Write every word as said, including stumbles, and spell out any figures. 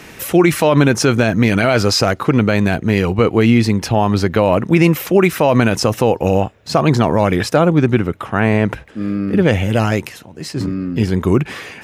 forty-five minutes of that meal. Now, as I say, it couldn't have been that meal, but we're using time as a guide. Within forty-five minutes, I thought, oh, something's not right here. It started with a bit of a cramp, mm. bit of a headache. Oh, this isn't, mm. isn't good.